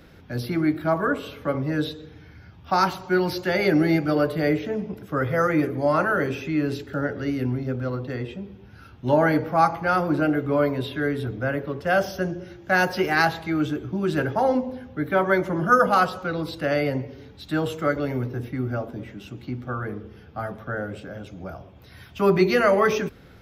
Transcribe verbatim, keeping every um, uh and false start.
As he recovers from his hospital stay and rehabilitation, for Harriet Warner, as she is currently in rehabilitation, Lori Prochnow, who's undergoing a series of medical tests, and Patsy Askew, who is at home recovering from her hospital stay and still struggling with a few health issues. So keep her in our prayers as well. So we begin our worship